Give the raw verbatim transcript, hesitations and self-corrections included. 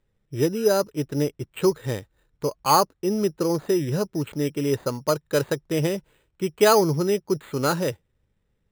यदि आप इतने इच्छुक हैं तो आप इन मित्रों से यह पूछने के लिए संपर्क कर सकते हैं कि क्या उन्होंने कुछ सुना है।